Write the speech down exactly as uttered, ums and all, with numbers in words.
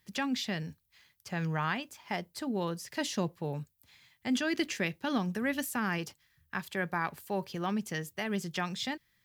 the junction. Turn right, head towards Kashorpur. Enjoy the trip along the riverside. After about four kilometres, there is a junction.